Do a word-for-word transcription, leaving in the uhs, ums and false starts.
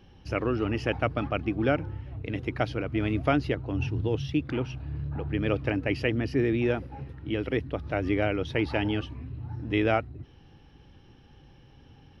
Desarrollo en esa etapa en particular, en este caso la primera infancia, con sus dos ciclos, los primeros treinta y seis meses de vida y el resto hasta llegar a los seis años de edad.